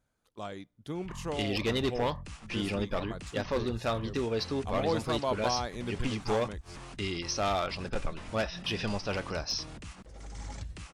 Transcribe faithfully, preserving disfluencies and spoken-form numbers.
Et j'ai gagné des points, puis j'en ai perdu. Et à force de me faire inviter au resto par les employés de Colas, j'ai pris du poids, et ça, j'en ai pas perdu. Bref, j'ai fait mon stage à Colas.